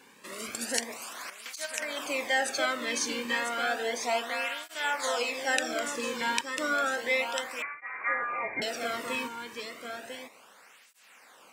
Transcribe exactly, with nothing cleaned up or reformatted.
चोरी थी दस्ता मशीना वैसा करूँगा वही कर हसीना बेटा थी देखा थी देखा थी